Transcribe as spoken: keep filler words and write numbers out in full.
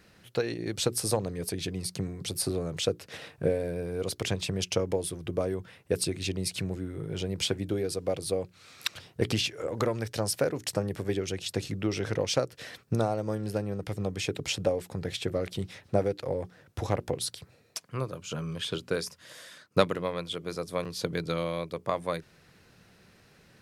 tutaj przed sezonem Jacek Zieliński, przed sezonem, przed e, rozpoczęciem jeszcze obozu w Dubaju, Jacek Zieliński mówił, że nie przewiduje za bardzo jakichś ogromnych transferów, czy tam nie powiedział, że jakichś takich dużych roszad, no ale moim zdaniem na pewno by się to przydało w kontekście walki nawet o Puchar Polski. No dobrze, myślę, że to jest dobry moment, żeby zadzwonić sobie do, do Pawła.